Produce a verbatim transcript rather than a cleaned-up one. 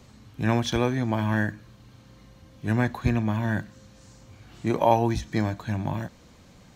You know how much I love you in my heart. You're my queen of my heart. You'll always be my queen of my heart.